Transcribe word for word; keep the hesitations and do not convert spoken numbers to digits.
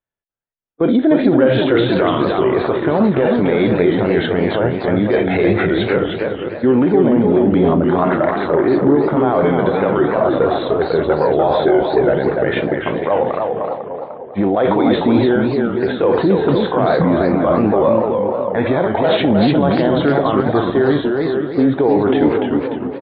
But even if you register pseudonymously, if the film gets made based on your screenplay and you get paid for the script, your legal name will be on the contract, so it will come out in the discovery process if there's ever a lawsuit or that information becomes relevant. Do you like what you see here? If so, please subscribe using the button below. And if you have a question you'd like answered on this series, please go over to